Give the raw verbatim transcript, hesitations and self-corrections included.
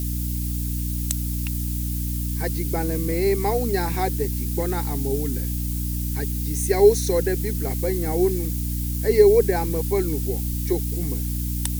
Hadzigbalẽ mee mawunya ha de dzi gbɔna amewo le. Hadzidzi siawo sɔ ɖe Biblia ƒe nyawo nu eye woɖe ame ƒe luʋɔ tso ku me.